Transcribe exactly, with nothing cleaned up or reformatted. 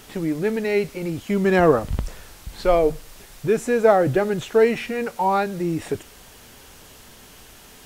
to eliminate any human error. So this is our demonstration on the